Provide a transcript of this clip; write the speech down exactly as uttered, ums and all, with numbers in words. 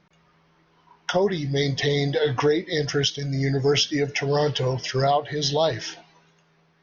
Cody maintained a great interest in the University of Toronto throughout his life.